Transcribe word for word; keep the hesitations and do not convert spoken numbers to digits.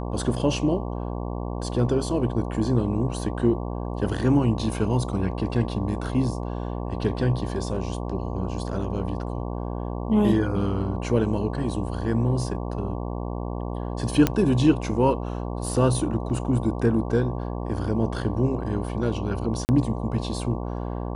Parce que franchement, ce qui est intéressant avec notre cuisine à nous, c'est que il y a vraiment une différence quand il y a quelqu'un qui maîtrise et quelqu'un qui fait ça juste pour euh, juste à la va-vite, quoi. Et Ouais. euh, tu vois, les Marocains, ils ont vraiment cette, euh, cette fierté de dire, tu vois, ça, ce- le couscous de tel ou tel est vraiment très bon. Et au final, genre, il y a vraiment, c'est limite une compétition.